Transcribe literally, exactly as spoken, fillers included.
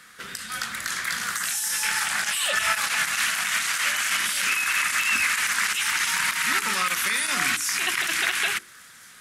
You have a lot of fans.